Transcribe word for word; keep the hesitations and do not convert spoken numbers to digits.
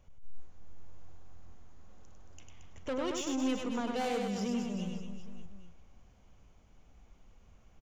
Кто очень мне помогает в жизни.